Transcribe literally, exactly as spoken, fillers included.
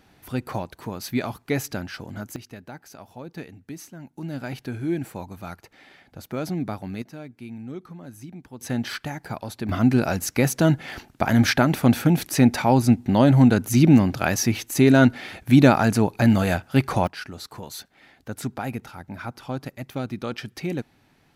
Rekordkurs. Wie auch gestern schon hat sich der DAX auch heute in bislang unerreichte Höhen vorgewagt. Das Börsenbarometer ging null Komma sieben Prozent stärker aus dem Handel als gestern. Bei einem Stand von fünfzehntausendneunhundertsiebenunddreißig Zählern wieder also ein neuer Rekordschlusskurs. Dazu beigetragen hat heute etwa die Deutsche Telekom.